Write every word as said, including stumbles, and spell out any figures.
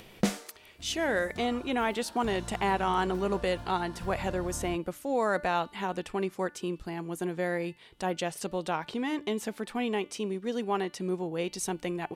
Sure. And, you know, I just wanted to add on a little bit on to what Heather was saying before about how the twenty fourteen plan wasn't a very digestible document. And so for twenty nineteen, we really wanted to move away to something that